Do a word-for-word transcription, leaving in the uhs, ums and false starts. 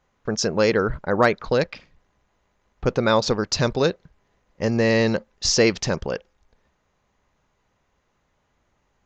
print later, I right click, put the mouse over template, and then save template.